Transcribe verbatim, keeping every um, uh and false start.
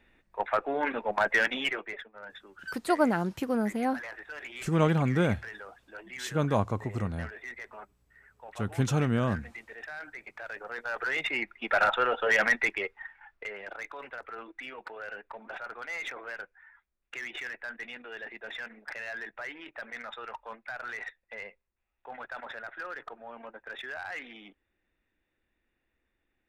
con Facundo, con Matteo Niro, que es uno de sus. 그쪽은 안 피곤하세요? 피곤하긴 한데 시간도 아깝고 그러네요. 저 괜찮으면 recontra productivo poder conversar con ellos, ver qué visión están teniendo de la situación general del país, también nosotros contarles eh, cómo estamos en Las Flores, cómo vemos nuestra ciudad y